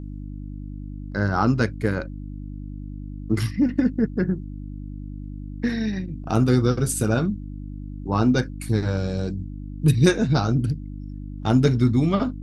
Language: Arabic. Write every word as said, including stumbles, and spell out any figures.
آه عندك آه، عندك دار السلام، وعندك آه، عندك عندك دودومة،